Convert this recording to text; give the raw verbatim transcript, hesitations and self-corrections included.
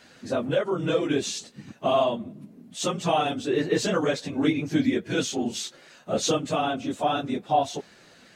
Because I've never noticed, um, sometimes it's interesting reading through the epistles, uh, sometimes you find the apostle